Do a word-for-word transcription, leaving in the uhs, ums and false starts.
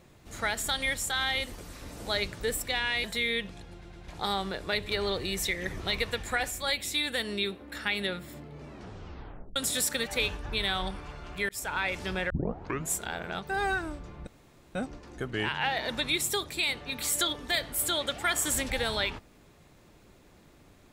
press on your side, like this guy, dude, um, it might be a little easier. Like if the press likes you, then you kind of, one's just gonna take, you know, your side no matter what. I don't know. Ah. Huh? Could be. Uh, but you still can't, you still, that still, the press isn't gonna like